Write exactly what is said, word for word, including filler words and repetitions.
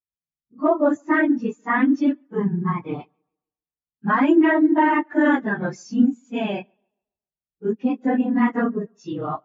ごごさんじさんじゅっぷんまでマイナンバーカードの申請受取窓口を